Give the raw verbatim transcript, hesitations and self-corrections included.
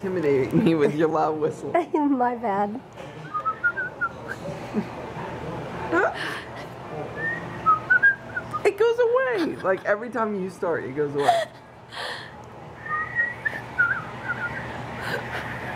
Intimidating me with your loud whistle. My bad. It goes away. Like every time you start, it goes away.